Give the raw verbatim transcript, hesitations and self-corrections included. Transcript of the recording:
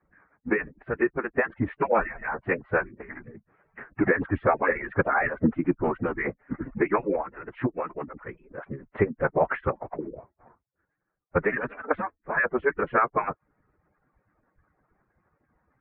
Men så det er på det danske historie, jeg har tænkt sådan, øh, du danske sommer, jeg elsker dig, eller sådan kigget på sådan noget ved, ved jorden og naturen rundt omkring, eller sådan ting, der vokser og gror. Og det er så, så har jeg forsøgt at sørge for,